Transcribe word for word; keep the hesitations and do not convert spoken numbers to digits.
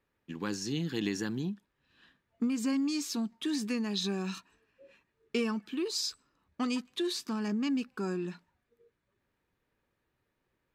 Loisirs et les amis? Mes amis sont tous des nageurs. Et en plus, on est tous dans la même école.